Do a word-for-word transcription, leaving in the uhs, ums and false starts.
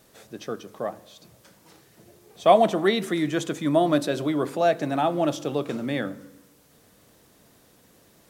the Church of Christ. So I want to read for you just a few moments as we reflect, and then I want us to look in the mirror.